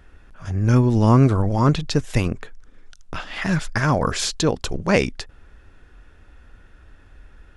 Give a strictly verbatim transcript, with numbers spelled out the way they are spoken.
I no longer wanted to think. A half hour still to wait.